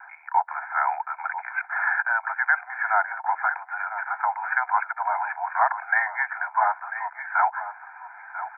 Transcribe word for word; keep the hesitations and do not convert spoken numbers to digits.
Operação Marquês. O presidente missionário do Conselho de Administração do Centro Hospitalar Lisboa Norte nega que na base da sua missão